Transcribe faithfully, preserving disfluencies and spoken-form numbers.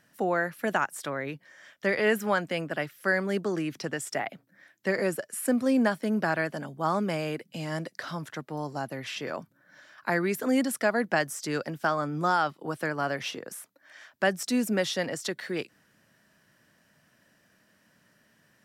For, for that story, there is one thing that I firmly believe to this day. There is simply nothing better than a well-made and comfortable leather shoe. I recently discovered Bedstu and fell in love with their leather shoes. Bedstu's mission is to create